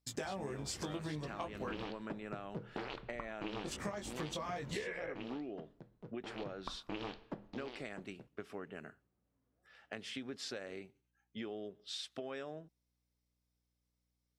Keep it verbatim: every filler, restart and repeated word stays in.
downwards, delivering them upward. Woman, you know, and as Christ presides, she had a rule, which was no candy before dinner. And she would say, you'll spoil